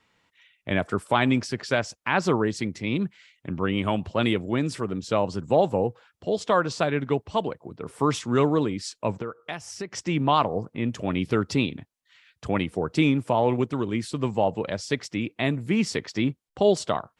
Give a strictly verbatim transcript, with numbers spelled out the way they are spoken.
And after finding success as a racing team and bringing home plenty of wins for themselves at Volvo, Polestar decided to go public with their first real release of their S sixty model in twenty thirteen. twenty fourteen followed with the release of the Volvo S sixty and V sixty Polestar.